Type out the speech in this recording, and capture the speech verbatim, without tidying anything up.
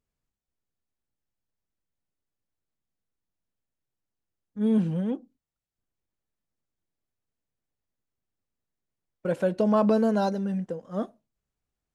Uhum. Prefere tomar a bananada mesmo, então. Hã?